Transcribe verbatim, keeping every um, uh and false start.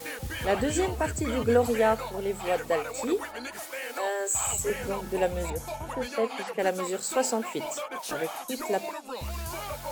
La deuxième partie du Gloria pour les voix d'Alti, euh, c'est donc de la mesure trente-sept jusqu'à la mesure soixante-huit, avec toute la